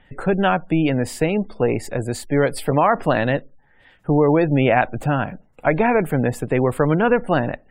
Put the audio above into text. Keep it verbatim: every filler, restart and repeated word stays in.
could not be in the same place as the spirits from our planet who were with me at the time. I gathered from this that they were from another planet,